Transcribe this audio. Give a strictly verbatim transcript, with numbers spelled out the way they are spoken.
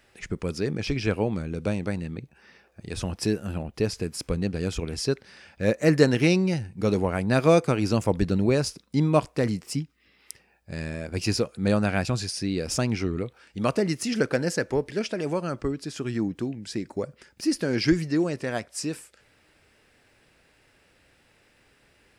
Je peux pas dire, mais je sais que Jérôme l'a bien, bien aimé. Il y a son, t- son test disponible d'ailleurs sur le site. Euh, Elden Ring, God of War Ragnarok, Horizon Forbidden West, Immortality. Euh, fait que c'est ça. Meilleure narration, c'est ces cinq jeux-là. Immortality, je le connaissais pas. Puis là, je suis allé voir un peu sur YouTube, c'est quoi. Puis c'est un jeu vidéo interactif.